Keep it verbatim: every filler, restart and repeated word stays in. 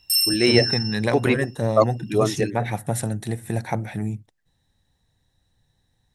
كلية. ممكن لا، كوبري وكمان انت ممكن كوبري تخش وانزل. المتحف مثلا تلف لك حبة حلوين.